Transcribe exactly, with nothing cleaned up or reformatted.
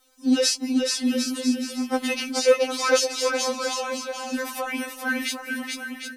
Listening, listening, listening, I'm taking seven questions. You're free, you're free, you're free.